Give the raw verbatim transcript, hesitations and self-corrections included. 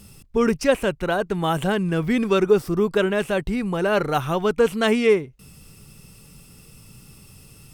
पुढच्या सत्रात माझा नवीन वर्ग सुरू करण्यासाठी मला राहावतच नाहीये!